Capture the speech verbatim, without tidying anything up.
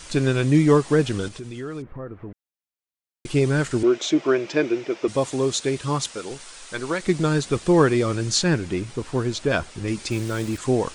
in a New York regiment in the early part of the war. He became afterward superintendent of the Buffalo State Hospital and a recognized authority on insanity before his death in eighteen ninety-four.